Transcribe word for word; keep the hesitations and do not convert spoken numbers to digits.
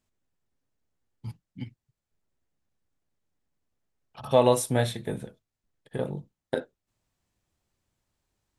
خلاص ماشي كده. يلا.